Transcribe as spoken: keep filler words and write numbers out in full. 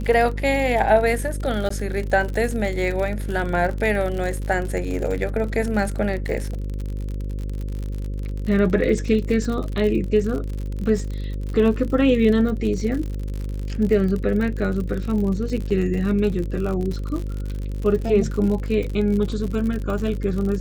Creo que a veces con los irritantes me llego a inflamar, pero no es tan seguido. Yo creo que es más con el queso. Claro, pero es que el queso, el queso, pues creo que por ahí vi una noticia de un supermercado súper famoso. Si quieres déjame, yo te la busco, porque es como que en muchos supermercados el queso no es